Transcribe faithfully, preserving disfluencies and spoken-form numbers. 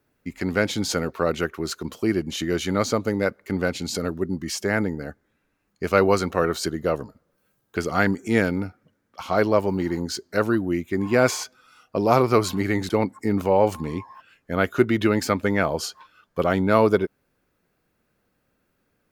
the convention center project was completed. And she goes, you know something, that convention center wouldn't be standing there if I wasn't part of city government, because I'm in high-level meetings every week. And yes, a lot of those meetings don't involve me, and I could be doing something else, but I know that it